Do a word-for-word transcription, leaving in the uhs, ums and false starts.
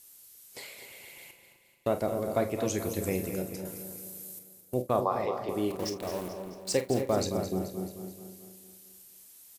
Taitaa olla kaikki tosikoti-veitikät. Mukava hetki viikosta on se, kun pääsemme